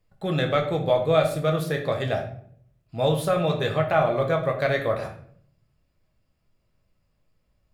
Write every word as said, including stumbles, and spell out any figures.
କୁ ନେବାକୁ ବଗ ଆସିବାରୁ ସେ କହିଲା, ମଉସା ମୋ ଦେହଟା ଅଲଗା ପ୍ରକାରେ ଗଢ଼ା ।